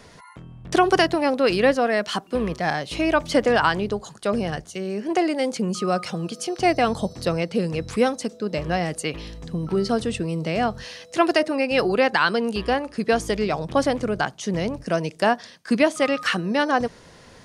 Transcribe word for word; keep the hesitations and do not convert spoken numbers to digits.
트럼프 대통령도 이래저래 바쁩니다. 셰일 업체들 안위도 걱정해야지, 흔들리는 증시와 경기 침체에 대한 걱정에 대응의 부양책도 내놔야지 동분서주 중인데요. 트럼프 대통령이 올해 남은 기간 급여세를 영 퍼센트로 낮추는, 그러니까 급여세를 감면하는